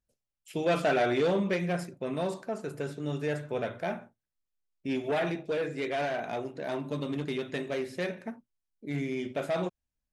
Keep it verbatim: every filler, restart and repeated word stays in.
Subas al avión, vengas y conozcas, estés unos días por acá. Igual y puedes llegar a, a un, a un condominio que yo tengo ahí cerca y pasamos